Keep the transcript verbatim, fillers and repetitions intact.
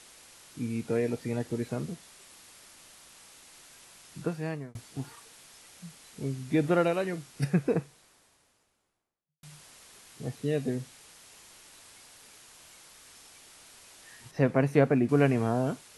Y todavía lo siguen actualizando. doce años. Uf. diez dólares al año. Imagínate. Se me parecía película animada.